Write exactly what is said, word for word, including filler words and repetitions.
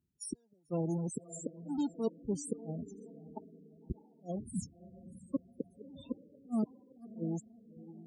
voting was seventy-four percent.